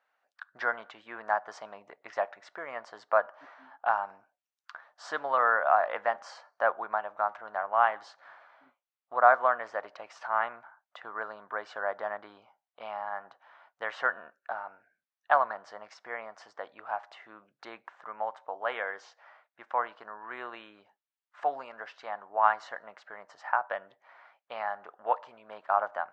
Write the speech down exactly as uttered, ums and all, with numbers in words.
journey to you, not the same exact experiences, but um, similar uh, events that we might have gone through in our lives. What I've learned is that it takes time to really embrace your identity, and there's certain um, elements and experiences that you have to dig through multiple layers before you can really fully understand why certain experiences happened and what can you make out of them.